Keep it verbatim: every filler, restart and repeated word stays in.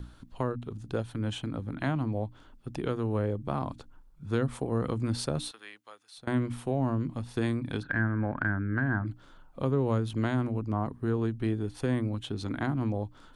part of the definition of an animal, but the other way about. Therefore, of necessity, by the same form, a thing is animal and man. Otherwise, man would not really be the thing which is an animal,